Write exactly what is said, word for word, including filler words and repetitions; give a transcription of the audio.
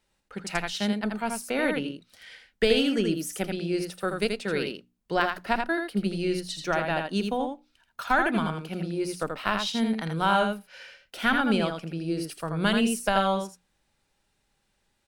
protection, and prosperity. Bay leaves can be used for victory. Black pepper can be used to drive out evil. Cardamom can be used for passion and love. Chamomile can be used for money spells.